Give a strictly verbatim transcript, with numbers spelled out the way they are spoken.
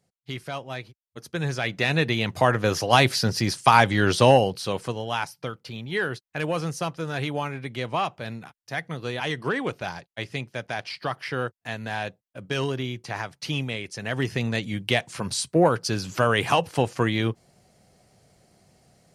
he felt like it's been his identity and part of his life since he's five years old. So for the last thirteen years, and it wasn't something that he wanted to give up. And technically, I agree with that. I think that that structure and that ability to have teammates and everything that you get from sports is very helpful for you.